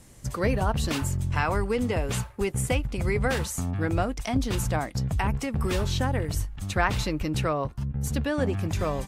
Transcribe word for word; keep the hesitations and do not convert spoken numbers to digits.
Great options: power windows with safety reverse, remote engine start, active grille shutters, traction control, stability control,